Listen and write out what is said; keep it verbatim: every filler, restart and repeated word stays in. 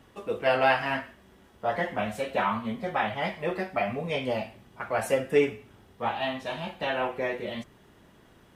được ra loa ha. Và các bạn sẽ chọn những cái bài hát nếu các bạn muốn nghe nhạc hoặc là xem phim, và An sẽ hát karaoke thì An